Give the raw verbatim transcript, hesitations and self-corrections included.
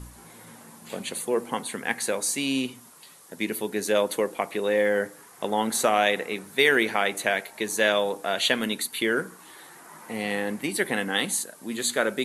A bunch of floor pumps from X L C, a beautiful Gazelle Tour Populaire, alongside a very high-tech Gazelle uh, Chamonix Pure. And these are kind of nice. We just got a big